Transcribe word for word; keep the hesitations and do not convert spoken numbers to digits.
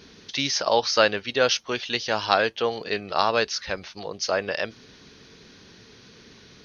Stieß auch seine widersprüchliche Haltung in Arbeitskämpfen und seine